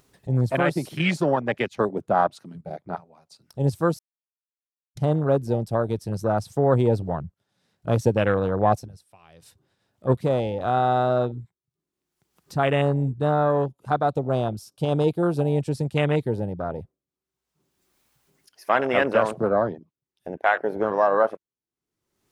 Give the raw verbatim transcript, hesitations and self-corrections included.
In his and first, I think he's the one that gets hurt with Dobbs coming back, not Watson. In his first ten red zone targets, in his last four, he has one. I said that earlier. Watson has five. Okay. Uh, tight end, no. How about the Rams? Cam Akers? Any interest in Cam Akers, anybody? He's finding the How end zone. Desperate are you? And the Packers are going to have a lot of rushing.